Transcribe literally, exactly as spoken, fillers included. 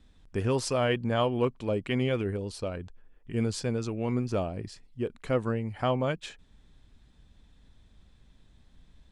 The hillside now looked like any other hillside, innocent as a woman's eyes, yet covering how much?